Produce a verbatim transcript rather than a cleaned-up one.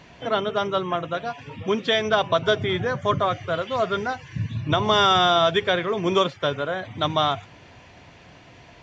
ಅನುದಾನದಲ್ಲಿ ಮಾಡಿದಾಗ ಮುಂಚೆಯಿಂದ ಪದ್ಧತಿ ಇದೆ, ಫೋಟೋ ಹಾಕ್ತಾ ಇರೋದು, ಅದನ್ನು ನಮ್ಮ ಅಧಿಕಾರಿಗಳು ಮುಂದುವರಿಸ್ತಾ ಇದ್ದಾರೆ. ನಮ್ಮ